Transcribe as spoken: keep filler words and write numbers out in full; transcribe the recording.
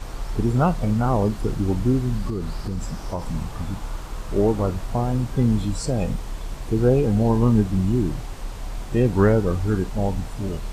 It is not acknowledged that you will do them good, Vincent often repeated, or by the fine things you say, for they are more learned than you. They have read or heard it all before.